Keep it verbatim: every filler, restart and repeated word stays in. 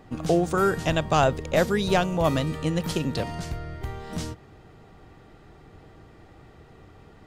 over and above every young woman in the kingdom.